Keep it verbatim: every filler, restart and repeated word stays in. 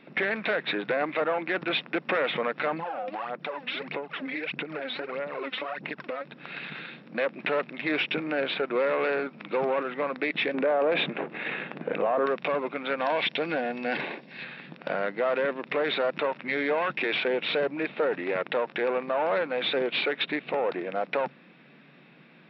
Okay, in Texas. Damn if I don't get this depressed when I come home. I talked to some folks from Houston. They said, well, it looks like it, but Nepentut and Houston, they said, well, uh, Goldwater's going to beat you in Dallas. And a lot of Republicans in Austin, and uh, I got every place. I talked to New York, they say it's seventy thirty. I talked to Illinois, and they say it's sixty forty. And I talked